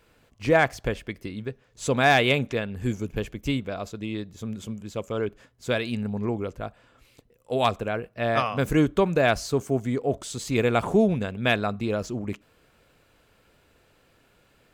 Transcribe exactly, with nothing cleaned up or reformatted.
Jacks perspektiv, som är egentligen huvudperspektivet, alltså det är som, som vi sa förut, så är det inre monologer och allt det där. Och allt det där. Eh, ja. Men förutom det så får vi också se relationen mellan deras olika